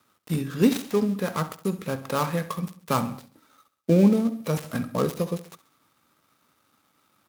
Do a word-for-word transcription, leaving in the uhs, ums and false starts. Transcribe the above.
Die Richtung der Achse bleibt daher konstant, ohne dass ein äußeres